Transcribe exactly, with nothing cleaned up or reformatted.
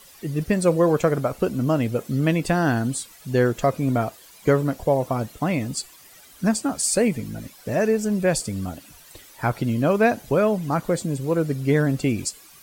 it depends on where we're talking about putting the money, but many times they're talking about government qualified plans, and that's not saving money. That is investing money. How can you know that? Well, my question is, what are the guarantees?